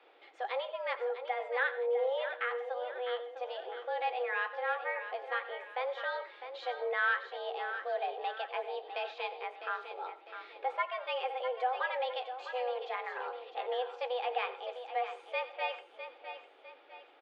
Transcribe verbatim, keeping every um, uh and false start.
So anything that Loop does not need absolutely to be included in your opt-in offer, it's not essential, should not be included. Make it as efficient as possible. The second thing is that you don't want to make it too general. It needs to be, again, a specific